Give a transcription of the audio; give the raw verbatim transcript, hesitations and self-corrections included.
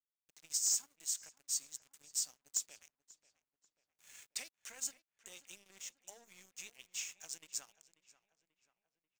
at least some discrepancies between sound and spelling. Take present-day English O U G H as an example.